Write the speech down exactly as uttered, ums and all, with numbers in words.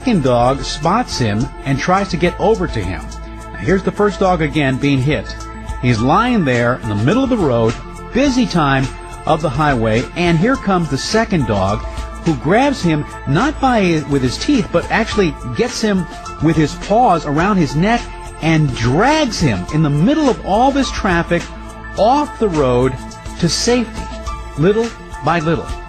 second dog spots him and tries to get over to him. Now, here's the first dog again being hit. He's lying there in the middle of the road, busy time of the highway, and here comes the second dog, who grabs him not by with his teeth, but actually gets him with his paws around his neck and drags him in the middle of all this traffic off the road to safety, little by little.